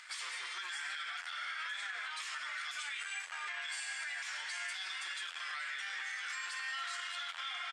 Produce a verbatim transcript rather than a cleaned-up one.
So for ladies and gentlemen, I got a pleasure of touring the country with this most talented gentleman right here, ladies and gentlemen, Mister Marshall.